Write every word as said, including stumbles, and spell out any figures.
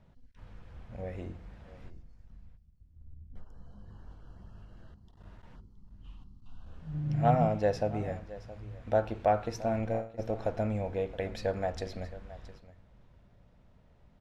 वही। हाँ जैसा भी है। बाकी पाकिस्तान का तो ख़त्म ही हो गया एक टाइप से अब मैचेस में।